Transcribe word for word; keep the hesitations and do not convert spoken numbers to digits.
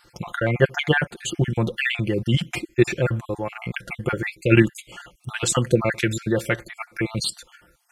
rengeteget, és úgymond engedik, és ebből van rengeteg bevételük. De ezt nem tudom elképzelni, hogy effektíve pénzt